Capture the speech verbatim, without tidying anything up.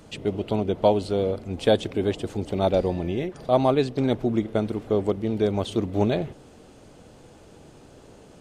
și pe butonul de pauză în ceea ce privește funcționarea României. Am ales binele public pentru că vorbim de măsuri bune.